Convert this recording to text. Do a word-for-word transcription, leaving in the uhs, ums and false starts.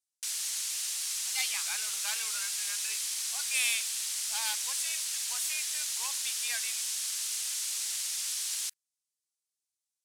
காலோடு காலோடு நன்றி நன்றி. Okay, question question to கோபிக்கு அப்படின்னு